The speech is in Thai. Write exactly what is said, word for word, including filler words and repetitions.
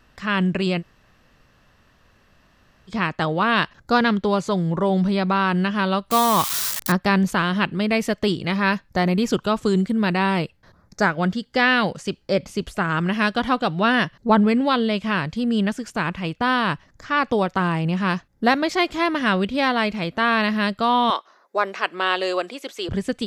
คารเรียนค่ะแต่ว่าก็นำตัวส่งโรงพยาบาลนะคะแล้วก็อาการสาหัสไม่ได้สตินะคะแต่ในที่สุดก็ฟื้นขึ้นมาได้จากวันที่เก้า สิบเอ็ด สิบสามนะคะก็เท่ากับว่าวันเว้นวันเลยค่ะที่มีนักศึกษาไถต้าฆ่าตัวตายนะคะและไม่ใช่แค่มหาวิทยาลัยไถต้านะคะก็วันถัดมาเลยวันที่สิบสี่พฤศจิ